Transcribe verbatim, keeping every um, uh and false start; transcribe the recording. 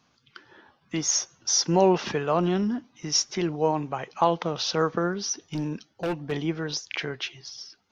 This small phelonion is still worn by altar servers in Old Believers churches.